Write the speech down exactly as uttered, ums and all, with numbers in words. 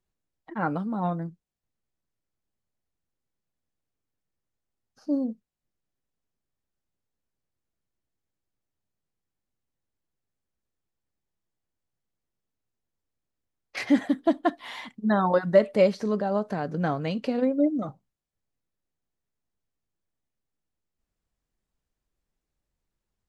Ah, normal, né? Sim. Não, eu detesto lugar lotado. Não, nem quero ir mesmo, não.